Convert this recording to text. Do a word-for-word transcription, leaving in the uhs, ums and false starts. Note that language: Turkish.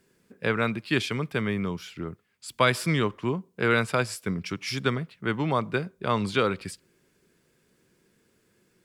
evrendeki yaşamın temelini oluşturuyor. Spice'ın yokluğu evrensel sistemin çöküşü demek ve bu madde yalnızca ara kesim.